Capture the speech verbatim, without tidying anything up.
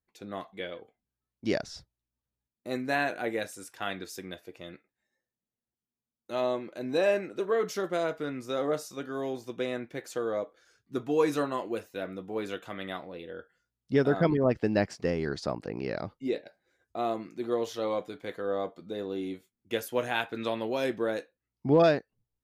to not go. Yes. And that, I guess, is kind of significant. Um, and then the road trip happens. The rest of the girls, the band picks her up. The boys are not with them. The boys are coming out later. Yeah, they're um, coming like the next day or something, yeah. Yeah. Um, the girls show up, they pick her up, they leave. Guess what happens on the way, Brett? What?